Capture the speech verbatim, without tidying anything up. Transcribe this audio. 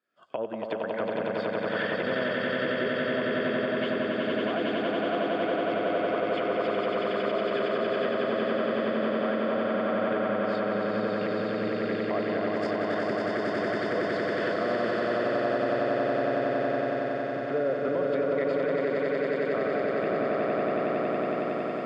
all these different companies.